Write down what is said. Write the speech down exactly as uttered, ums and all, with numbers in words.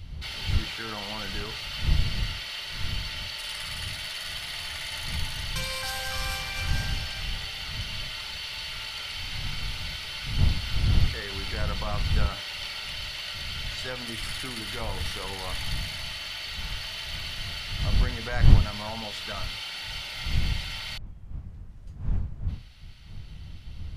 you sure don't want to do. Okay, we got about uh, seventy-two to go, so uh, I'll bring you back when I'm almost done.